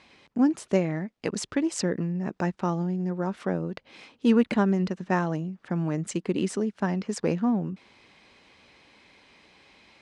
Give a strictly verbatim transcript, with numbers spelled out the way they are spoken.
Once there, it was pretty certain that by following the rough road, he would come into the valley, from whence he could easily find his way home.